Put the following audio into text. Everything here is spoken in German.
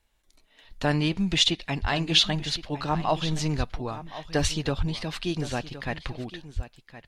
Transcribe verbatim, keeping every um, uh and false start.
Daneben besteht ein eingeschränktes Programm auch in Singapur, das jedoch nicht auf Gegenseitigkeit beruht.